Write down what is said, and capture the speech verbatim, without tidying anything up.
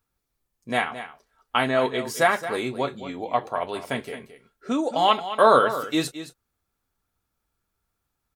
Now, I know exactly what you are probably thinking. Who on earth is